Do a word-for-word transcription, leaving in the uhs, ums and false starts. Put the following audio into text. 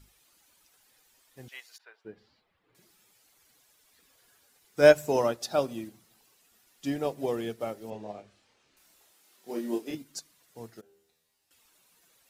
And Jesus says this, "Therefore I tell you, do not worry about your life, what you will eat or drink,